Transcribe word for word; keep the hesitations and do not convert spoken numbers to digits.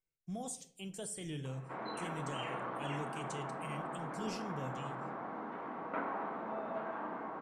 Most intracellular Chlamydia are located in an inclusion body